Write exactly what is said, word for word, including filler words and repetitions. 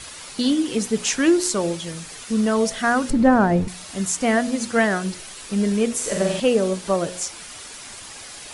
He is the true soldier who knows how to die and stand his ground in the midst of a hail of bullets.